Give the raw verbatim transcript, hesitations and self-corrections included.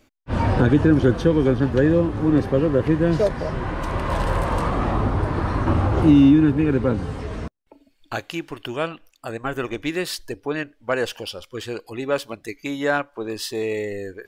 Aquí tenemos el choco que nos han traído, unas patatas fritas y unas migas de pan. Aquí en Portugal, además de lo que pides, te ponen varias cosas. Puede ser olivas, mantequilla, puede ser